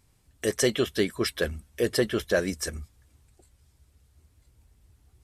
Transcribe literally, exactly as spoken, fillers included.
Ez zaituzte ikusten, ez zaituzte aditzen.